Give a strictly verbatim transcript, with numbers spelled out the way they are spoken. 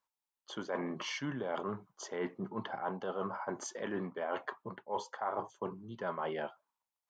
Zu seinen Schülern zählten unter anderem Hans Ellenberg und Oskar von Niedermeyer.